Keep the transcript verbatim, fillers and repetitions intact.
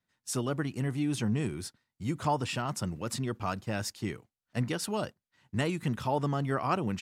Celebrity interviews or news, you call the shots on what's in your podcast queue. And guess what? Now you can call them on your auto insurance